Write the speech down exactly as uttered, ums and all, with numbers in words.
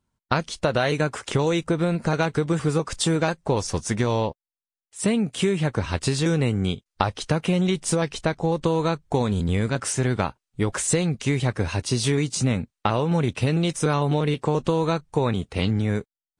秋田大学教育文化学部附属中学校卒業。せんきゅうひゃくはちじゅうねんに秋田県立秋田高等学校に入学するが、翌せんきゅうひゃくはちじゅういちねん、青森県立青森高等学校に転入。